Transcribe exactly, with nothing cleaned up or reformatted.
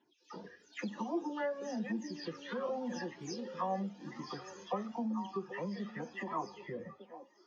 Prüfungen sind die Zerstörung des Lebensraums und die Verfolgung durch eingesetzte Raubtiere.